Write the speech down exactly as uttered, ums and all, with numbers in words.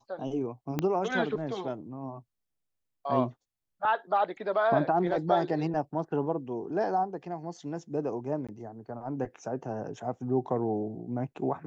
تانية ايوه هم دول دول انا اشهر ناس شفتهم. فعلا اه اه ايوه. بعد بعد كده وانت بقى في عندك ناس بقى بقى اللي كان ايه. هنا في مصر برضو، لا لا عندك هنا في مصر الناس بدأوا جامد يعني، كان عندك ساعتها مش عارف جوكر وماك واحمد